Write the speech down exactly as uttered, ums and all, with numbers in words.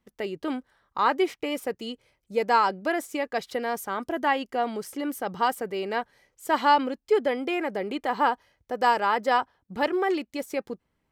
परिवर्तयितुम् आदिष्टे सति, यदा अक्बरस्य कश्चन साम्प्रदायिकमुस्लिम्सभासदेन सः मृत्युदण्डेन दण्डितः, तदा राजा भर्मल् इत्यस्य पुत्रः